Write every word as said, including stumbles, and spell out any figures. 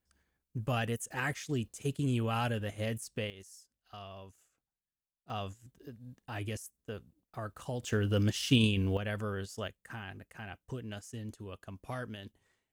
but it's actually taking you out of the headspace of, of, I guess the, our culture, the machine, whatever is like kind of, kind of putting us into a compartment.